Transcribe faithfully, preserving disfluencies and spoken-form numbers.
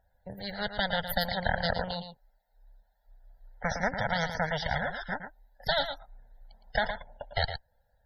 Wie wird man dort finden an der Uni? Das nimmt aber jetzt noch nicht an, hm? So, doch, ja.